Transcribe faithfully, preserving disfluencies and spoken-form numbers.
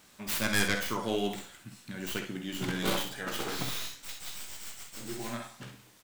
Then it extra hold, you know, just like you would use with any else with hairspray. We want to